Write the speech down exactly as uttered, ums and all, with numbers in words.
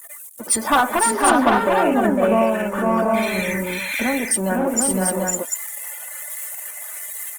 그치, 사, 사람 사는 건데, 건데, 그런, 그런 게 중요한 거지, 중요한 거.